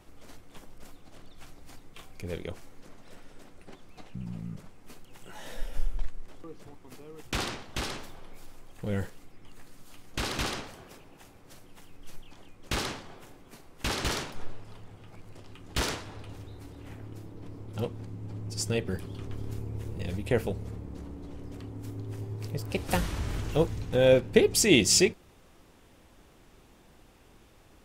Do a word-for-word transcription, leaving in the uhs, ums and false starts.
Okay, there we go. Where? Oh, it's a sniper. Yeah, be careful. Just get that. Oh, uh, Pepsi, sick.